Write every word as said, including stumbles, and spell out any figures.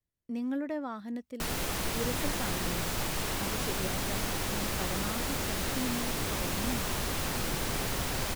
നിങ്ങളുടെ വാഹനത്തിൽ ഉരസൽ കാണുന്നു. അത് ശരിയാക്കാൻ ഞാൻ പരമാവധി ശ്രമിക്കുമെന്ന് പറയുന്നുണ്ട്.